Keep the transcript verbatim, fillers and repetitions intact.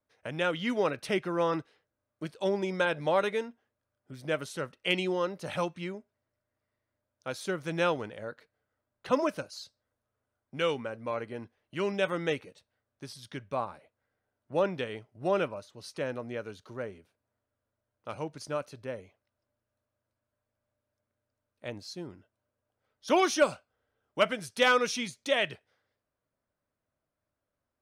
And now you want to take her on with only Madmartigan, who's never served anyone to help you? I serve the Nelwyn, Eric. Come with us. No, Madmartigan, you'll never make it. This is goodbye. One day, one of us will stand on the other's grave. I hope it's not today. And soon. Sorsha! Weapons down or she's dead!